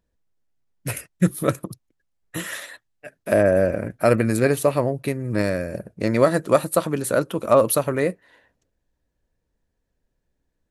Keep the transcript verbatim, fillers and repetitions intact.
آه انا بالنسبه لي بصراحه ممكن آه يعني واحد واحد صاحبي اللي سالته، اقرب صاحب ليا.